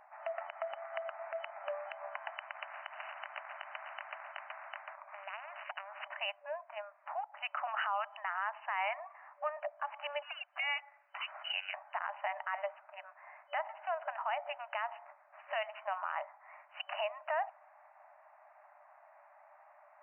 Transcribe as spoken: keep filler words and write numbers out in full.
Auftreten, dem Publikum hautnah sein und auf die Melite Dasein alles geben. Das ist für unseren heutigen Gast völlig normal. Sie kennt das